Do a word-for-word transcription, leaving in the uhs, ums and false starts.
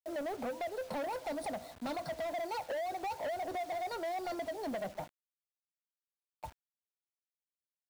නේ ගොඩනගන කවුරුත් තමයි මම කතා කරන ඕන දෙයක් ඕන උදේ කරගෙන මේ මම මෙතන ඉඳගත්තා